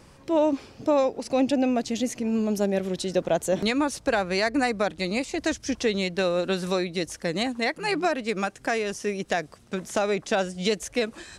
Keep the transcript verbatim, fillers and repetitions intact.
Po, po ukończonym macierzyńskim mam zamiar wrócić do pracy. Nie ma sprawy, jak najbardziej. Niech się też przyczyni do rozwoju dziecka, nie? Jak najbardziej. Matka jest i tak cały czas dzieckiem.